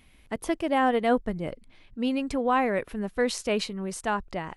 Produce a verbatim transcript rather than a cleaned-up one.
I took it out and opened it, meaning to wire it from the first station we stopped at.